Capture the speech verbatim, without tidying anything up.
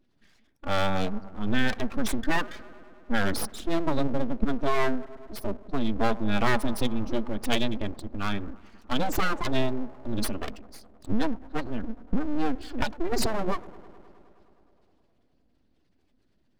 Uh, on that in-person trip, there's Kim, a little bit of a punt there, still plenty involved in that offense, even Joko tight end again, keep an eye on, on himself, and then the Minnesota Vikings. No, not there. Not there. Minnesota,